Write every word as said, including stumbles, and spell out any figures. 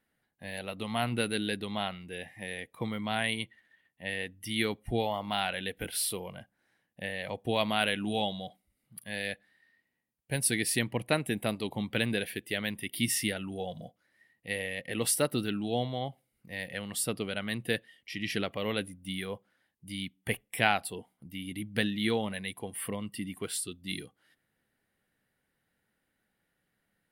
eh, la domanda delle domande, eh, come mai eh, Dio può amare le persone eh, o può amare l'uomo. Eh, penso che sia importante intanto comprendere effettivamente chi sia l'uomo, eh, e lo stato dell'uomo eh, è uno stato veramente, ci dice la parola di Dio, di peccato, di ribellione nei confronti di questo Dio.